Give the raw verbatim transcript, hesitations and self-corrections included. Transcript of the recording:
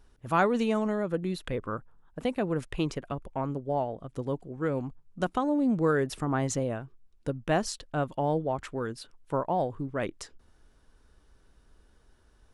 If I were the owner of a newspaper, I think I would have painted up on the wall of the local room the following words from Isaiah, the best of all watchwords for all who write.